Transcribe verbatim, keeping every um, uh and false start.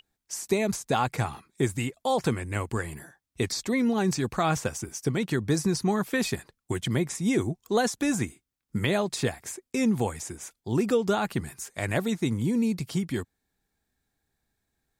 Stamps dot com is the ultimate no-brainer. It streamlines your processes to make your business more efficient, which makes you less busy. Mail checks, invoices, legal documents, and everything you need to keep your